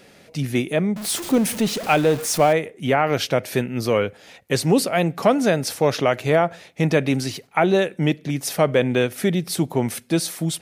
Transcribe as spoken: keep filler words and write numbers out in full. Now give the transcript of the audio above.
die W M zukünftig alle zwei Jahre stattfinden soll. Es muss ein Konsensvorschlag her, hinter dem sich alle Mitgliedsverbände für die Zukunft des Fußballs